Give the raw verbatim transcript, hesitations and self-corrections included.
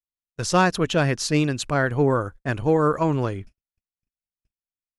The sights which I had seen inspired horror, and horror only.